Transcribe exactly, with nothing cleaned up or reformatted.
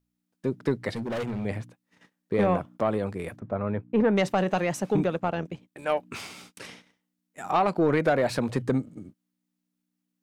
Ty- tykkäsin kyllä Ihmemiehestä pienenä paljonkin. Ja, tota, no niin. Ihmemies vai Ritariassa, kumpi oli parempi? No, alkuun Ritariassa, mutta sitten